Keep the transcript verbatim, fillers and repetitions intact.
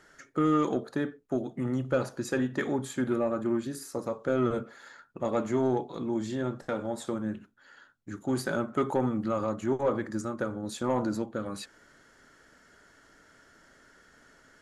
Tu peux opter pour une hyper spécialité au-dessus de la radiologie, ça s'appelle euh, la radiologie interventionnelle. Du coup, c'est un peu comme de la radio avec des interventions, des opérations.